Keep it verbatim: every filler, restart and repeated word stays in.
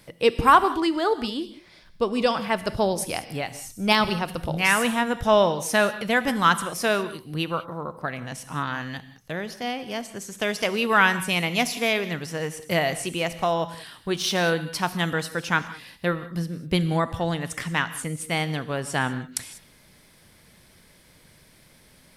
It probably will be, but we don't have the polls yet. Yes. Now we have the polls. Now we have the polls. So there have been lots of, so we were, we're recording this on Thursday. Yes, this is Thursday. We were on C N N yesterday and there was a, a C B S poll which showed tough numbers for Trump. There has been more polling that's come out since then. There was, um,